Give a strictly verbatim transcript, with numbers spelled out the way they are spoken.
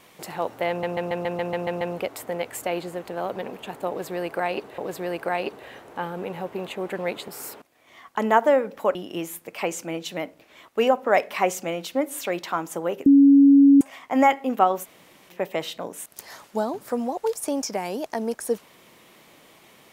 to help them get to the next stages of development, which I thought was really great. It was really great um, in helping children reach this. Another important is the case management. We operate case managements three times a week, and that involves professionals. Well, from what we've seen today, a mix of